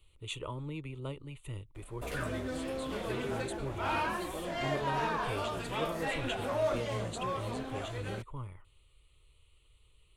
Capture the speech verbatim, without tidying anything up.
They should only be lightly fed before trains, sporting time, and at lighter occasions a little refreshment may be administered as occasion may require.